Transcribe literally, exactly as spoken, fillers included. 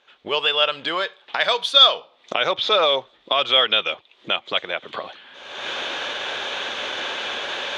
Will they let him do it? I hope so. I hope so. Odds are no, though. No, it's not going to happen, probably.